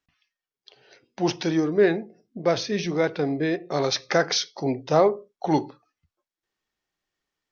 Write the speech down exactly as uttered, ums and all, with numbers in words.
Posteriorment va ser jugar també a l'Escacs Comtal Club.